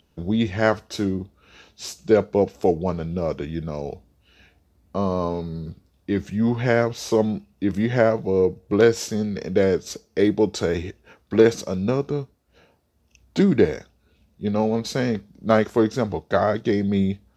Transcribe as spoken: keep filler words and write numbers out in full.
we have to step up for one another, you know. Um, if you have some, if you have a blessing that's able to bless another, do that. You know what I'm saying? Like, for example, God gave me